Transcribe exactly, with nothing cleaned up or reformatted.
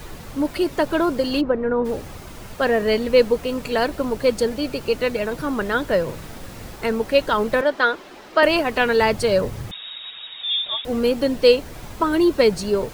मूंखे तकड़ो दिल्ली वञणो हो, पर रेलवे बुकिंग क्लर्क मूंखे जल्दी टिकेट ॾियण खां मना कयो ऐं मूंखे काउंटर तां परे हटण लाइ चयो। उमेदुनि ते पाणी पइजी वियो।